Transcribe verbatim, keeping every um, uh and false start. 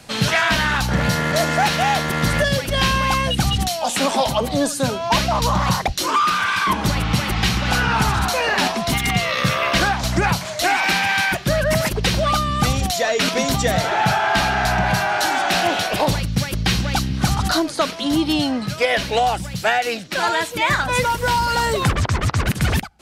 Shut up! I swear I'm innocent. Oh my God! B J, B J. I can't stop eating. Get lost, fatty. Tell us now. Stop rolling.